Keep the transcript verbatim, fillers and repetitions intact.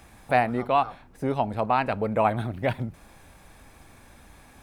แฟนนี่ก็ซื้อของชาวบ้านจากบนดอยมาเหมือนกัน